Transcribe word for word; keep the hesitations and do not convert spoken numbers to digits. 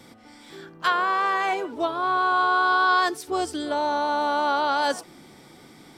I once was lost,